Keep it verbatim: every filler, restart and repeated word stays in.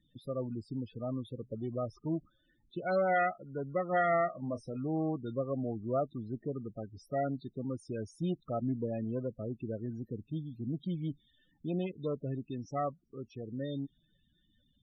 سره ولسي مشرانو سره په دې بحث کوو چې د دغه مسلو د دغه موضوعاتو ذکر د پاکستان چې کومه سیاسي قامي بیانیه ده په هغې کې د هغې ذکر کېږي که نه کېږي. یعنې د تحریک انصاف چیرمین